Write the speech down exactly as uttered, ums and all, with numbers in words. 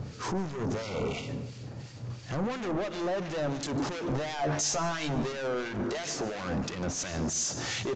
Who were they? I wonder what led them to put that sign, their death warrant in a sense. If